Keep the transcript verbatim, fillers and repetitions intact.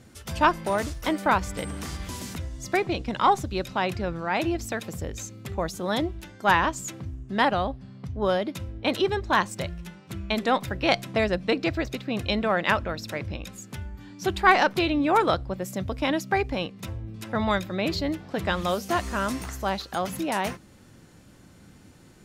chalkboard, and frosted. Spray paint can also be applied to a variety of surfaces: porcelain, glass, metal, wood, and even plastic. And don't forget, there's a big difference between indoor and outdoor spray paints. So try updating your look with a simple can of spray paint. For more information, click on Lowe's dot com slash L C I